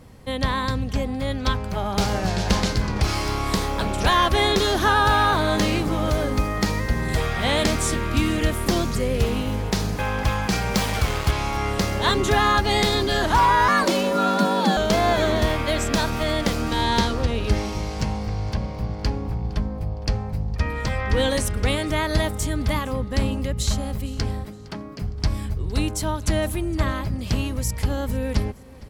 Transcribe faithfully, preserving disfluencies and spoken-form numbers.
And I'm getting in my car. I'm driving to Hollywood, and it's a beautiful day. I'm driving to Hollywood, there's nothing in my way. Well, his granddad left him that old banged up Chevy. We talked every night and he was covered in